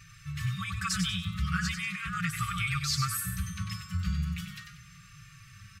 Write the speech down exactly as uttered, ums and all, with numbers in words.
もう一箇所に同じメールアドレスを入力します。